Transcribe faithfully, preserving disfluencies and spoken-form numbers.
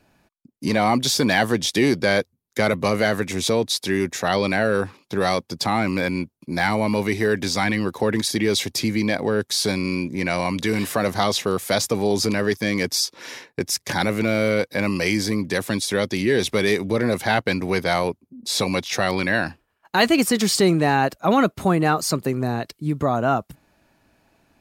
you know, I'm just an average dude that got above average results through trial and error throughout the time. And now I'm over here designing recording studios for T V networks, and, you know, I'm doing front of house for festivals and everything. It's it's kind of an, a, an amazing difference throughout the years, but it wouldn't have happened without so much trial and error. I think it's interesting that I want to point out something that you brought up.